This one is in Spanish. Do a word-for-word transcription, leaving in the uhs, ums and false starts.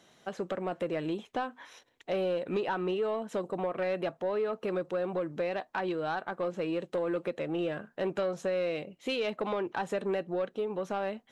súper materialista. Eh, mis amigos son como redes de apoyo que me pueden volver a ayudar a conseguir todo lo que tenía. Entonces, sí, es como hacer networking, vos sabés.